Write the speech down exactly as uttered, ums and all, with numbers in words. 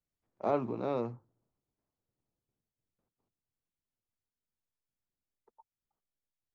Algo, nada.